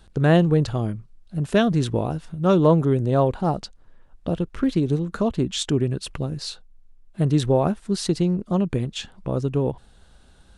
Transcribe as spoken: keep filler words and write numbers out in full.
The man went home, and found his wife no longer in the old hut, but a pretty little cottage stood in its place, and his wife was sitting on a bench by the door.